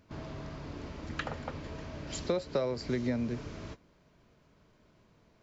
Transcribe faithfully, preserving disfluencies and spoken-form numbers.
что стало с легендой?